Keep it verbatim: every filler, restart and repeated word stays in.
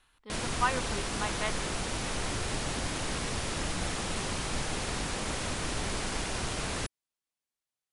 There's a fireplace in my bedroom.